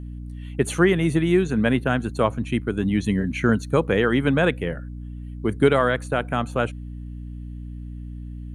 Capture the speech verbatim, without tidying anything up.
It's free and easy to use, and many times it's often cheaper than using your insurance copay or even Medicare. With GoodRx dot com slash